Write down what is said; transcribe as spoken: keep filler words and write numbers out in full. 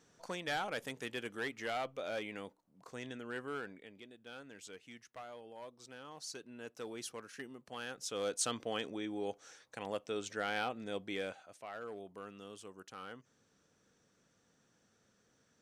Cleaned out. I think they did a great job, uh, you know, cleaning the river and, and getting it done. There's a huge pile of logs now sitting at the wastewater treatment plant. So at some point we will kind of let those dry out, and there'll be a, a fire. We'll burn those over time.